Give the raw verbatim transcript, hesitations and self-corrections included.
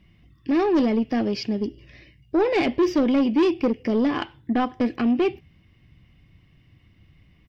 நான் உங்கள் லலிதா வைஷ்ணவி. போன எபிசோட்ல இதே கிறுக்கல்ல டாக்டர் அம்பேத்